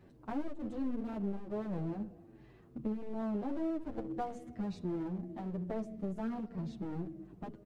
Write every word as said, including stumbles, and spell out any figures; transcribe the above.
I have a dream about Mongolia being known not only for the best cashmere and the best designed cashmere, but